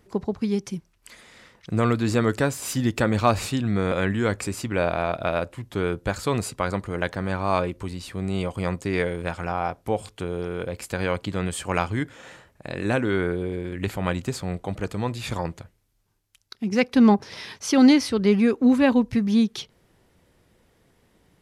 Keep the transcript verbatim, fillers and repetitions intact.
copropriété. Dans le deuxième cas, si les caméras filment un lieu accessible à, à toute personne, si par exemple la caméra est positionnée, orientée vers la porte extérieure qui donne sur la rue, là le, les formalités sont complètement différentes. Exactement. Si on est sur des lieux ouverts au public,